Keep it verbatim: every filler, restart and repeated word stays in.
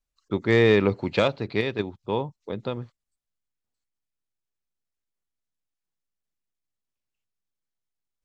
¿Tú qué lo escuchaste? ¿Qué? ¿Te gustó? Cuéntame.